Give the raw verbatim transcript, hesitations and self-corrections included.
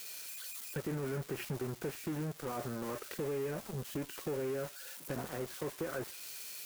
Bei den Olympischen Winterspielen traten Nordkorea und Südkorea beim Eishockey als